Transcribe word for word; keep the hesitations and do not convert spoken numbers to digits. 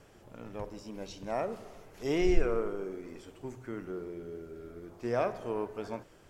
lors des Imaginales. Et euh, il se trouve que le théâtre représente